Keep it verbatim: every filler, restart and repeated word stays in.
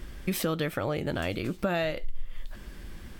You feel differently than I do, but